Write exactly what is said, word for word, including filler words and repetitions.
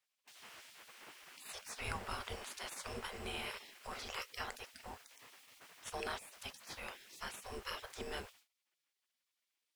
Situé au bord d'une station balnéaire au Villa Art déco, son architecture façon bar d'immeuble